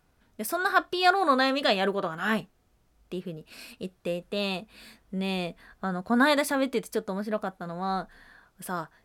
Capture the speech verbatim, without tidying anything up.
でそんなハッピー野郎の悩みがやることがないっていう風に言っていて、ね、あのこの間喋っててちょっと面白かったのはさ、